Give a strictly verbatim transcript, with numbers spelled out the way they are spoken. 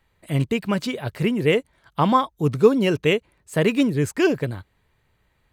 Antique ᱢᱟᱹᱪᱤ ᱟᱹᱠᱷᱨᱤᱧ ᱨᱮ ᱟᱢᱟᱜ ᱩᱫᱜᱟᱹᱣ ᱧᱮᱞᱛᱮ ᱥᱟᱹᱨᱤᱜᱮᱧ ᱨᱟᱹᱥᱠᱟᱹ ᱟᱠᱟᱱᱟ ᱾